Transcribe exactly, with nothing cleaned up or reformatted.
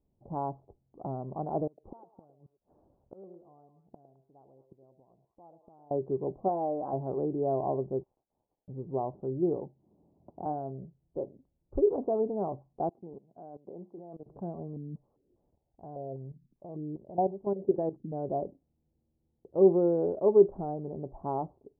cast um, on other platforms early on, um, so that way it's available on Spotify, Google Play, iHeartRadio, all of those as well for you. Um, but pretty much everything else, that's me. Uh, the Instagram is currently me. Um, and, and I just wanted you guys to know that over over time and in the past,